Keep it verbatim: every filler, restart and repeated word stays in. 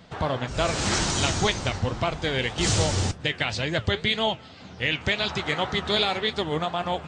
Para aumentar la cuenta por parte del equipo de casa. Y después vino el penalti que no pitó el árbitro por una mano